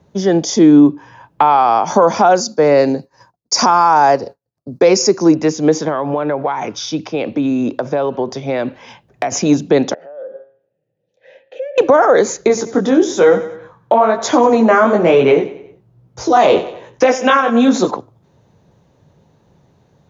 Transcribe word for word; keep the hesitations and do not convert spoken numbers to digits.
to uh, her husband, Todd, basically dismissing her and wondering why she can't be available to him as he's been to her. Kandi Burruss is a producer on a Tony-nominated play that's not a musical.